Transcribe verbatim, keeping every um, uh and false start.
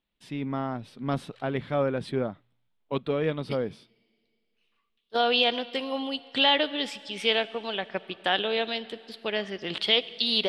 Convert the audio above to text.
Sí, más, más alejado de la ciudad. ¿O todavía no sabes? Todavía no tengo muy claro, pero si quisiera como la capital, obviamente, pues por hacer el check y ir